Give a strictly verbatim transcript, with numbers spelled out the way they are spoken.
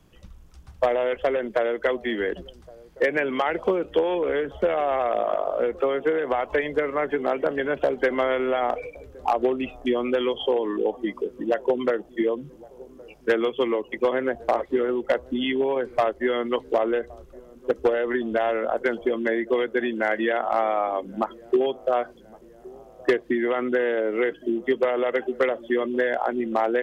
para desalentar el cautiverio. En el marco de todo, esa, de todo ese debate internacional también está el tema de la abolición de los zoológicos y la conversión de los zoológicos en espacios educativos, espacios en los cuales se puede brindar atención médico-veterinaria a mascotas que sirvan de refugio para la recuperación de animales